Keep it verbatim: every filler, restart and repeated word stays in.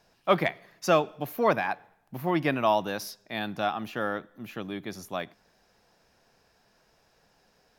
Okay, so before that, before we get into all this, and uh, I'm sure I'm sure Lucas is like,